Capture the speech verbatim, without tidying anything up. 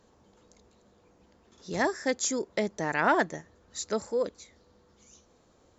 я хочу это рада что хоть